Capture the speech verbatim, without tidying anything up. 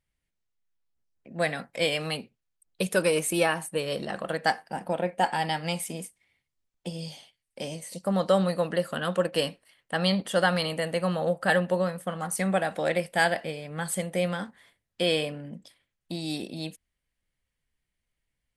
Bueno, eh, me- esto que decías de la correcta, la correcta anamnesis, eh, es, es como todo muy complejo, ¿no? Porque también yo también intenté como buscar un poco de información para poder estar eh, más en tema. em, y,